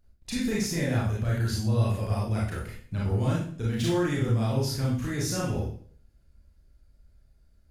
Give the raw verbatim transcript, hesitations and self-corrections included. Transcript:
Two things stand out that bikers love about Lectric. Number one, the majority of their models come pre-assembled.